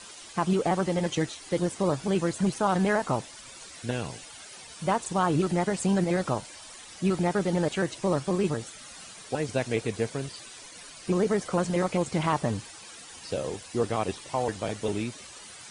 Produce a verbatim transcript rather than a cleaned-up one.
Have you ever been in a church that was full of believers who saw a miracle? No. That's why you've never seen a miracle. You've never been in a church full of believers. Why does that make a difference? Believers cause miracles to happen. So, your God is powered by belief?